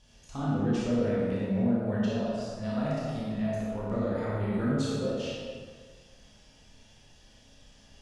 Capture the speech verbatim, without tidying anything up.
Tom, the rich brother, had been getting more and more jealous, and at last he came to ask the poor brother how he had grown so rich.